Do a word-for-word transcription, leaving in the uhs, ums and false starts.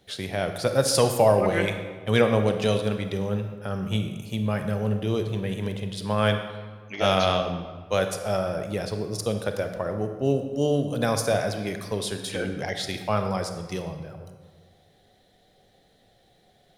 actually have, because that's so far away, okay. and we don't know what Joe's going to be doing. Um, he he might not want to do it. He may he may change his mind. Um, but uh, yeah, so let's go ahead and cut that part. We'll we'll we'll announce that as we get closer to okay. actually finalizing the deal on that one.